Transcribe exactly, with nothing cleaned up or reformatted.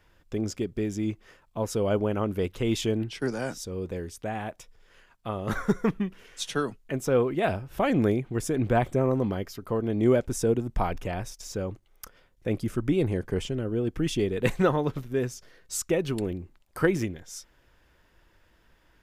things get busy. Also, I went on vacation. Sure that. So there's that. Uh, it's true. And so, yeah, finally, we're sitting back down on the mics, recording a new episode of the podcast. So thank you for being here, Christian. I really appreciate it. And all of this scheduling craziness.